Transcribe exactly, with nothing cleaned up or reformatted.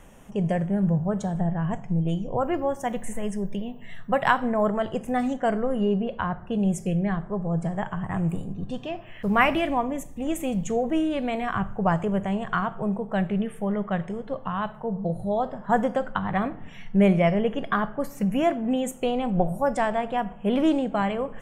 कि दर्द में बहुत ज़्यादा राहत मिलेगी। और भी बहुत सारी एक्सरसाइज होती हैं, बट आप नॉर्मल इतना ही कर लो, ये भी आपके नीज पेन में आपको बहुत ज़्यादा आराम देंगी। ठीक है, तो माय डियर मॉमीज़, प्लीज़ जो भी ये मैंने आपको बातें बताई हैं आप उनको कंटिन्यू फॉलो करते हो तो आपको बहुत हद तक आराम मिल जाएगा। लेकिन आपको सीवियर नीज पेन है बहुत ज़्यादा कि आप हिल भी नहीं पा रहे हो,